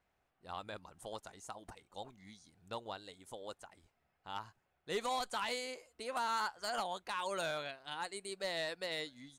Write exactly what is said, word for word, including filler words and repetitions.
有咩文科仔收皮講語言唔通揾理科仔嚇？理科仔點啊？想同我較量啊？嚇呢啲咩咩語